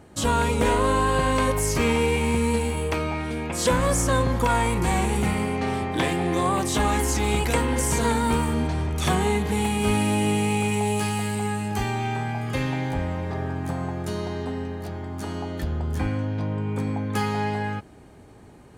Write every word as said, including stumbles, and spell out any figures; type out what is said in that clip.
再一次將心歸你，令我再次更新蛻變。